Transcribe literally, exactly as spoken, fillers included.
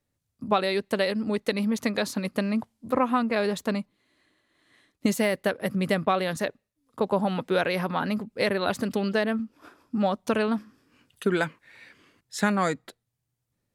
paljon juttelen muiden ihmisten kanssa niiden niin kuin rahan käytöstä, niin, niin se, että, että miten paljon se koko homma pyörii ihan vaan niin kuin erilaisten tunteiden moottorilla. Kyllä. Sanoit